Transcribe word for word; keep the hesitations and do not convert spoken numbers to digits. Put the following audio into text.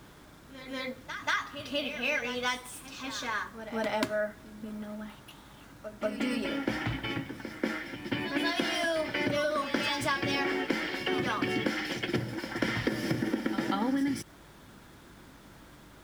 You're not, not Katy Perry, that's Kesha. Whatever. Whatever. You know what I mean. Or do you? Some of you new fans out there who don't. All women.